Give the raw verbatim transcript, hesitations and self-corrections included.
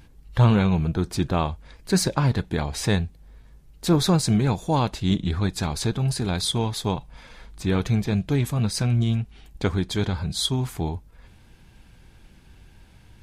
当然我们都知道这些爱的表现，就算是没有话题也会找些东西来说说，只要听见对方的声音就会觉得很舒服。